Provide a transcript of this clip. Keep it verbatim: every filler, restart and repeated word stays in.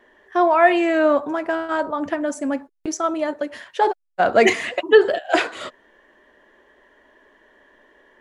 how are you? Oh my God, long time no see. I'm like, you saw me yet? Like, shut up. Like, it just